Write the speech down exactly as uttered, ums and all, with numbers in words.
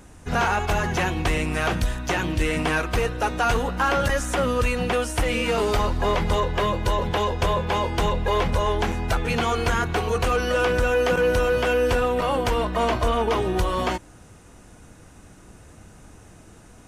Tak apa jangan dengar, jangan dengar, beta tahu alesu rindu sih, oh oh oh oh oh oh oh oh oh oh oh. Tapi nona tunggu dulu, lo lo lo lo lo, oh oh oh oh oh.